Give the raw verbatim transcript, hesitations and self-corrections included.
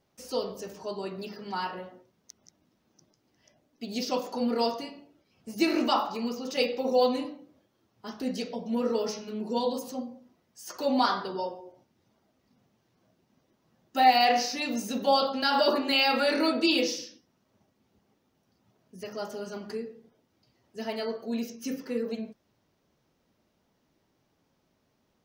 сонце в холодні хмари. Підійшов комроти, зірвав йому з очей погони, а тоді обмороженим голосом скомандував: «Перший взвод на вогневий рубіж!» Заклацали замки, заганяли кулі в цівки гвинтів.